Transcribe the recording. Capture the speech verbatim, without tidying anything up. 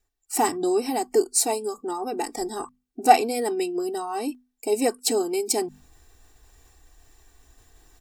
phản đối hay là tự xoay ngược nó về bản thân họ. Vậy nên là mình mới nói cái việc trở nên trần